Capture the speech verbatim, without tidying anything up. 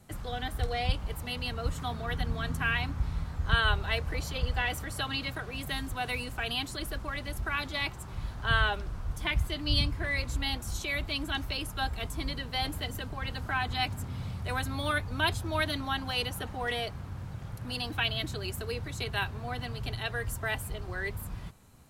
It's blown us away. It's made me emotional more than one time. Um, I appreciate you guys for so many different reasons, whether you financially supported this project, um, texted me encouragement, shared things on Facebook, attended events that supported the project. There was more, much more than one way to support it, meaning financially. So we appreciate that more than we can ever express in words.